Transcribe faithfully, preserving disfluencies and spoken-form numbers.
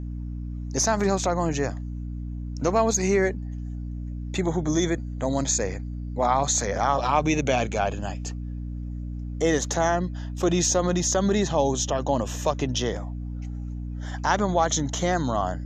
It's time for these hoes to start going to jail. Nobody wants to hear it. People who believe it don't want to say it. Well, I'll say it. I'll, I'll be the bad guy tonight. It is time for these some of these some of these hoes to start going to fucking jail. I've been watching Cameron